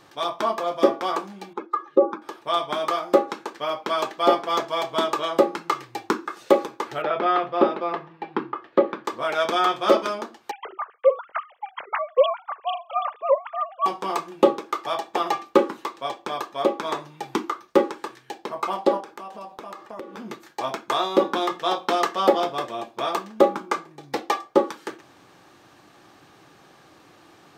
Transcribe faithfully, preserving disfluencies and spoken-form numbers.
ba ba ba ba bum, ba ba ba ba ba ba ba ba ba bum, ba ba ba bum, ba ba ba bum, ba ba ba ba ba ba ba bum, ba ba ba ba ba ba bum, ba ba ba ba ba ba ba ba bum.